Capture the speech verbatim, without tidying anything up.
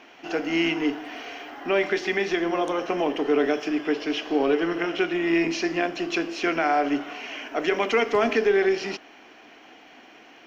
cittadini. Noi in questi mesi abbiamo lavorato molto con i ragazzi di queste scuole, abbiamo creato degli insegnanti eccezionali, abbiamo trovato anche delle resistenze.